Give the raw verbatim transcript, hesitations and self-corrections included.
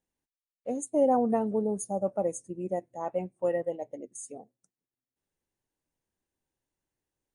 Este era un ángulo usado para escribir a Taven fuera de la televisión.